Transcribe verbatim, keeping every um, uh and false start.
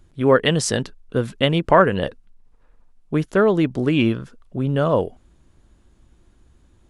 You are innocent of any part in it. We thoroughly believe we know.